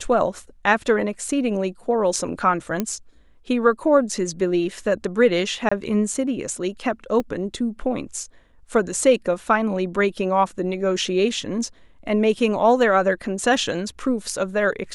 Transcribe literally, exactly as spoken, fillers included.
twelfth, after an exceedingly quarrelsome conference, he records his belief that the British have insidiously kept open two points, for the sake of finally breaking off the negotiations and making all their other concessions proofs of their